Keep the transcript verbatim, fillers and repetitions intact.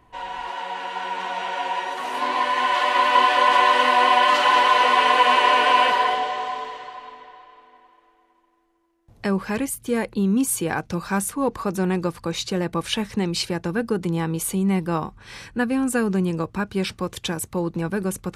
Eucharystia i misja to hasło obchodzonego w Kościele Powszechnym Światowego Dnia Misyjnego. Nawiązał do niego papież podczas południowego spotkania